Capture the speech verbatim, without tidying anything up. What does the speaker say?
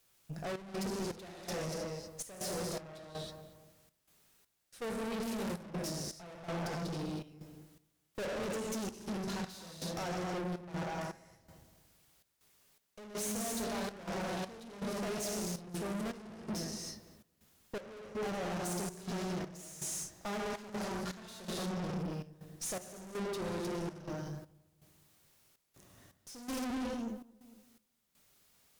only to be rejected, settled God. For a brief moment I abandoned you, but with deep compassion I won you back. In the surge of anger I hid my face from you for a moment, but with everlasting kindness I will have compassion on you, says the Lord your Redeemer. To me,